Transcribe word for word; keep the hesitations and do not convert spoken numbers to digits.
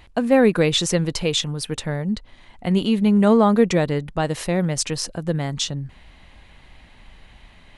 A very gracious invitation was returned, and the evening no longer dreaded by the fair mistress of the mansion.